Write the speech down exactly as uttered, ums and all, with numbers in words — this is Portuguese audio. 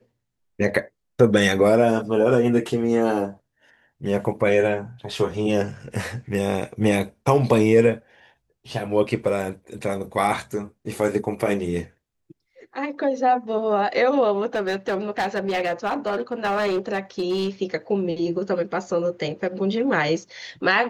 Minha ca- Tô bem, agora melhor ainda que minha, minha companheira cachorrinha, minha, minha companheira, chamou aqui para entrar no quarto e fazer companhia. Ai, coisa boa. Eu amo também. Eu tenho, no caso, a minha gata. Eu adoro quando ela entra aqui e fica comigo, também passando o tempo. É bom demais. Mas